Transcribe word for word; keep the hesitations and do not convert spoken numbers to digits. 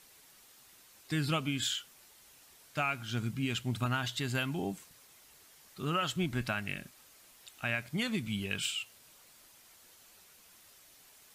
ty zrobisz tak, że wybijesz mu dwanaście zębów, to zadasz mi pytanie, a jak nie wybijesz,